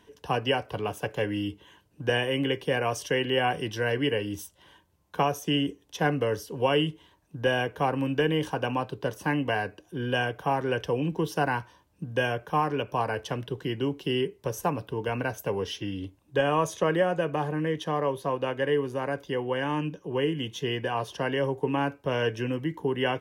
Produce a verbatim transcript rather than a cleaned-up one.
تادیات ترلاسه کوي. د انګلیکیر استرالیا اجرایوي رئیس کاسي چمبرز وایي د کارموندنې خدماتو ترڅنګ باید له کار لټونکو سره د کار لپاره چمتو کېدو کې په سمه توګه مرسته وشي. د استرالیا د بهرنی چارو او سوداګرۍ وزارت یو ویاند ویلي چې د استرالیا حکومت په جنوبي کوریا